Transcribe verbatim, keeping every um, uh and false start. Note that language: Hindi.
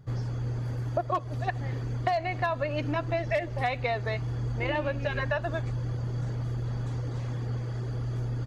मैंने कहा भाई इतना पेशेंस है कैसे, मेरा बच्चा रहता तो मैं